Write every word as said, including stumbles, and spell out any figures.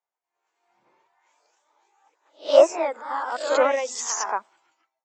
Песня для автора диска.